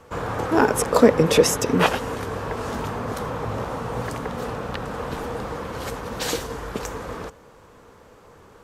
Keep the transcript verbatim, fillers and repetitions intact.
That's quite interesting.